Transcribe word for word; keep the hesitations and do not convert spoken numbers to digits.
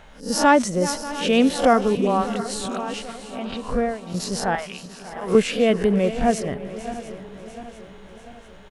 Besides this, James Starr belonged to the Scotch Antiquarian Society, of which he had been made president.